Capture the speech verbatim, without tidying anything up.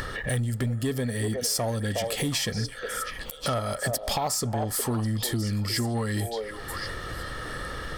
and you've been given a solid education, uh, it's possible for you to enjoy